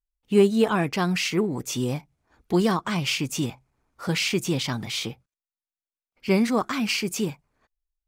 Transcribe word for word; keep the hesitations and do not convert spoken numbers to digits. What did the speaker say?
约一二章十五节，不要爱世界和世界上的事。人若爱世界，